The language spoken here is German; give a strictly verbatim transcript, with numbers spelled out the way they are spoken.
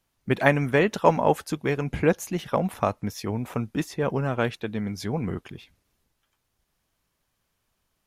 Mit einem Weltraumaufzug wären plötzlich Raumfahrtmissionen von bisher unerreichter Dimension möglich.